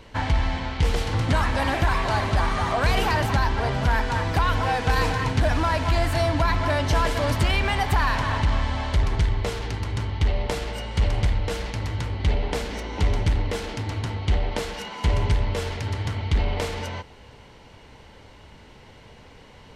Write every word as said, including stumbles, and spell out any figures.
Not gonna crack like that. Already had a spat with crack. Can't go back. Put my gears in whack and charge full steam in attack.